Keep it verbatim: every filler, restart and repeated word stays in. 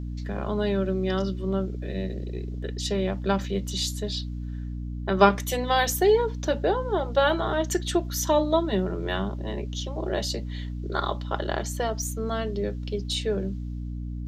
Ona yorum yaz, buna şey yap, laf yetiştir. Vaktin varsa yap tabii ama ben artık çok sallamıyorum ya. Yani kim uğraşacak? Ne yaparlarsa yapsınlar diyor, geçiyorum.